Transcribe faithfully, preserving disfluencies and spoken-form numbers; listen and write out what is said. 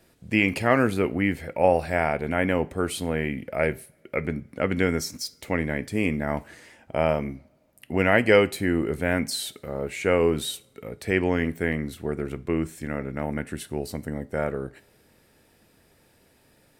the encounters that we've all had, and I know personally, I've I've been I've been doing this since twenty nineteen now. Um, when I go to events, uh, shows, uh, tabling things where there's a booth, you know, at an elementary school, something like that, or